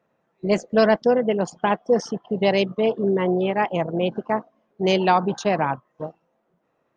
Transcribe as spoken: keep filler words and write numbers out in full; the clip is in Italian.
L'esploratore dello spazio si chiuderebbe in maniera ermetica nell'obice razzo.